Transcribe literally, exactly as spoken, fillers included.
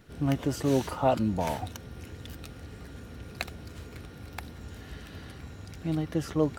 like this little cotton ball. And like this little